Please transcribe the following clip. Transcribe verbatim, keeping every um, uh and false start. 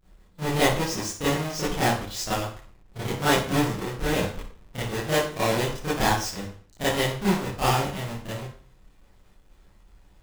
The neck is as thin as a cabbage stalk, and it might move with grip, and your head fall into the basket, and then who would buy anything?